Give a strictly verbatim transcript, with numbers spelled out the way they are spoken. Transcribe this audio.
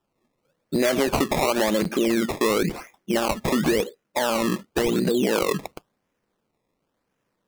Never to come on a dream could not to get on in the world.